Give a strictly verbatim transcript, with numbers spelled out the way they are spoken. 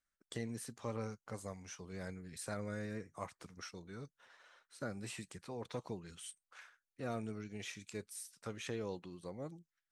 kendisi para kazanmış oluyor. Yani bir sermayeyi arttırmış oluyor. Sen de şirkete ortak oluyorsun. Yarın öbür gün şirket tabii şey olduğu zaman